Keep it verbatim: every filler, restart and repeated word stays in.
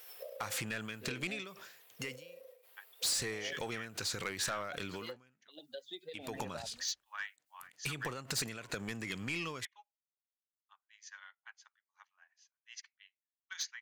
a finalmente el vinilo y allí se, obviamente se revisaba el volumen y poco más. Es importante señalar también de que en mil novecientos